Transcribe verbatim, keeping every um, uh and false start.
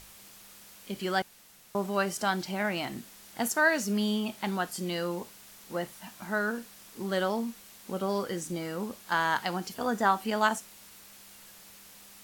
if you like full-voiced Ontarian. As far as me and what's new with her, little, little is new. Uh, I went to Philadelphia last